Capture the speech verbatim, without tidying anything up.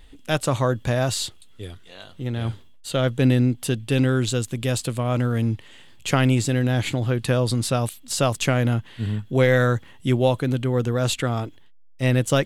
that's a hard pass. Yeah. Yeah. You know, yeah. So I've been into dinners as the guest of honor in Chinese international hotels in South South China, mm-hmm. where you walk in the door of the restaurant and it's like,